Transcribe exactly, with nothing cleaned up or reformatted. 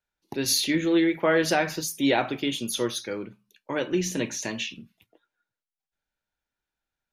This usually requires access to the application source code, or at least an extension.